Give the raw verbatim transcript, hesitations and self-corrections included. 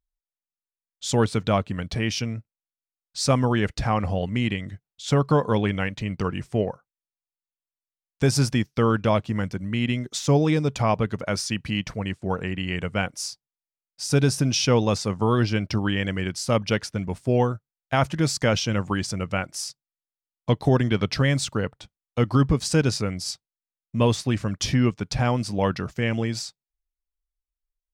Source of documentation: Summary of Town Hall Meeting, circa early nineteen thirty-four. This is the third documented meeting solely on the topic of S C P twenty-four eighty-eight events. Citizens show less aversion to reanimated subjects than before, after discussion of recent events. According to the transcript, a group of citizens, mostly from two of the town's larger families,